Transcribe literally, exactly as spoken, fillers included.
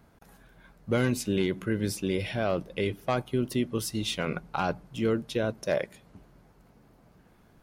Bernsley previously held a faculty position at Georgia Tech.